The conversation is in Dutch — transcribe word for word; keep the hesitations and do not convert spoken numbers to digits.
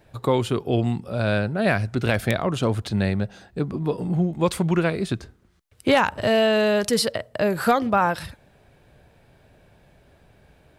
gekozen om uh, nou ja, het bedrijf van je ouders over te nemen. Uh, hoe, wat voor boerderij is het? Ja, uh, het is uh, gangbaar